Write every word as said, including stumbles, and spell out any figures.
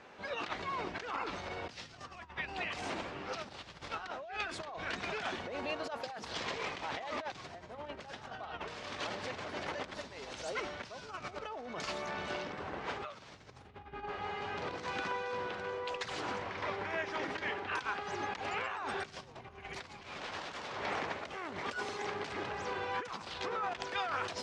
Ah, oi pessoal! Bem-vindos à festa! A regra é não entrar de sapato. A não ser que você esteja sem meias. Aí, vamos lá comprar uma.